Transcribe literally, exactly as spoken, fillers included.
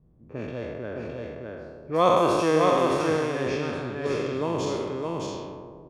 Drop the long, long.